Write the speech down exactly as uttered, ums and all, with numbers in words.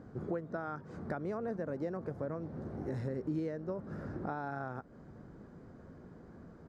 cincuenta camiones de relleno que fueron eh, yendo a